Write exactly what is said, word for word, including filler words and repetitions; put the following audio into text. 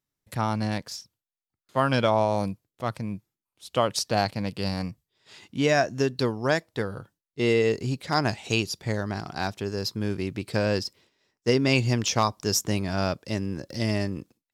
Connex, burn it all, and fucking start stacking again. Yeah, the director, is, he kind of hates Paramount after this movie because they made him chop this thing up, and and